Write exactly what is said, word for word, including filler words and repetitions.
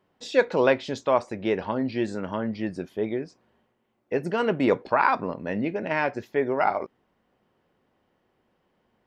Once your collection starts to get hundreds and hundreds of figures, it's going to be a problem, and you're going to have to figure out